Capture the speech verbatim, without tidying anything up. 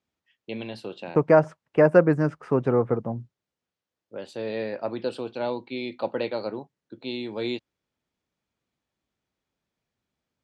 ये मैंने सोचा है। तो क्या कैसा बिजनेस सोच रहे हो फिर तुम? वैसे अभी तो सोच रहा हूँ कि कपड़े का करूँ, क्योंकि वही